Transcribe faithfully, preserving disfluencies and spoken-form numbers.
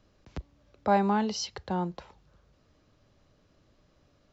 поймали сектантов